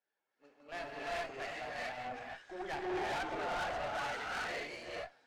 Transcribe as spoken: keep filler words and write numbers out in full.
มึงแรกมึงแรกกูอยากรู้ว่ามึงว่าสบายไหม